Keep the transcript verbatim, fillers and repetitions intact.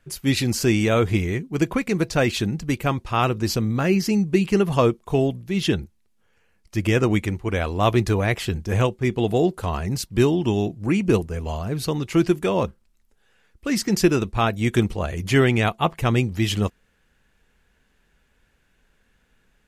It's Vision C E O here with a quick invitation to become part of this amazing beacon of hope called Vision. Together we can put our love into action to help people of all kinds build or rebuild their lives on the truth of God. Please consider the part you can play during our upcoming Vision.